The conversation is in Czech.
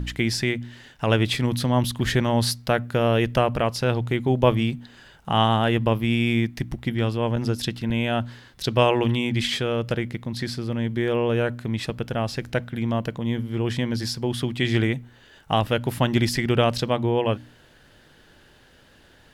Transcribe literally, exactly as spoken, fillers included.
casey, ale většinou, co mám zkušenost, tak je ta práce hokejkou baví a je baví ty puky vyhazovat ven ze třetiny a třeba loni, když tady ke konci sezony byl jak Míša Petrásek, tak Klíma, tak oni vyloženě mezi sebou soutěžili a jako fandili si, kdo dá třeba gól.